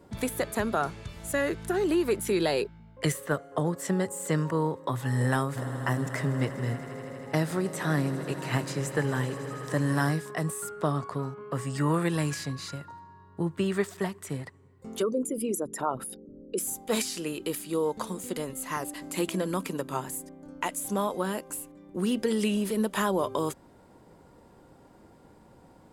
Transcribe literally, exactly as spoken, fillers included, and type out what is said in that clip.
this September. So don't leave it too late. It's the ultimate symbol of love and commitment. Every time it catches the light, the life and sparkle of your relationship will be reflected. Job interviews are tough, especially if your confidence has taken a knock in the past. At SmartWorks, we believe in the power of